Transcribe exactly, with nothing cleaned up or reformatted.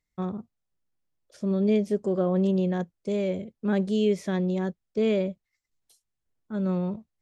あ、その禰豆子が鬼になって、まあ、義勇さんに会って、あの、